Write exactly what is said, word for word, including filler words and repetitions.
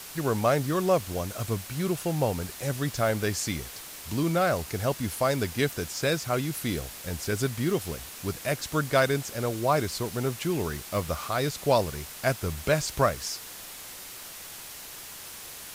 You remind your loved one of a beautiful moment every time they see it. Blue Nile can help you find the gift that says how you feel and says it beautifully, with expert guidance and a wide assortment of jewelry of the highest quality at the best price.